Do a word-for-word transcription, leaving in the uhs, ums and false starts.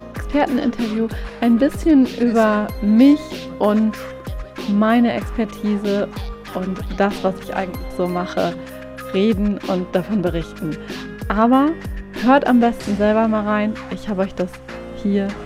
Experteninterview ein bisschen über mich und meine Expertise und das, was ich eigentlich so mache, reden und davon berichten. Aber hört am besten selber mal rein. Ich habe euch das hier